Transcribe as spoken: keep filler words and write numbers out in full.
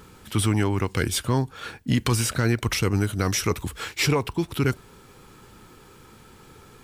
tu z Unią Europejską i pozyskanie potrzebnych nam środków. Środków, które